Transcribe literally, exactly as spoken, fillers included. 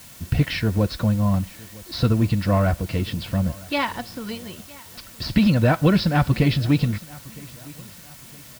picture of what's going on so that we can draw our applications from it. Yeah, absolutely. Speaking of that, what are some applications we can